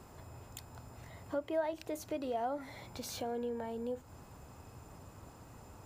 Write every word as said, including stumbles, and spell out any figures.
Hope you liked this video, just showing you my new